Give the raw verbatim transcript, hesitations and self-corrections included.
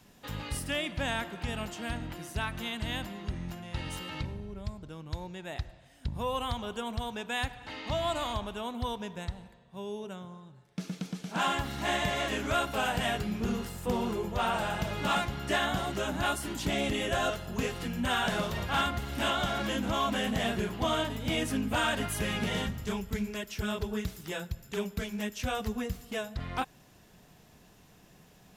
Stay back or get on track, cause I can't have you winning. He said, hold on, but don't hold me back. Hold on, but don't hold me back. Hold on, but don't hold me back. Hold on. I had it rough, I had to move for a while. Locked down the house and chained it up with denial. I'm coming home and everyone is invited, singing, don't bring that trouble with ya, don't bring that trouble with ya. I